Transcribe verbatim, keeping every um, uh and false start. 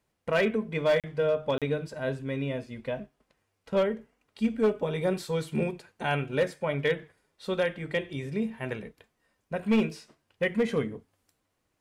Try to divide the polygons as many as you can. Third, keep your polygons so smooth and less pointed so that you can easily handle it. That means, let me show you.